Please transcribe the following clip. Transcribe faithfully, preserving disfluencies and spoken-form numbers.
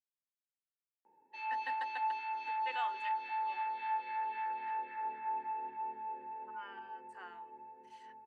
그때가 언제 어. 아 참.